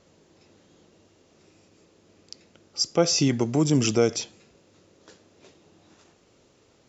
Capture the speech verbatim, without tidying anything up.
спасибо будем ждать